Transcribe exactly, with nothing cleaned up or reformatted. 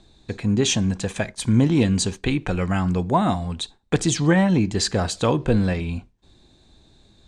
a condition that affects millions of people around the world, but is rarely discussed openly.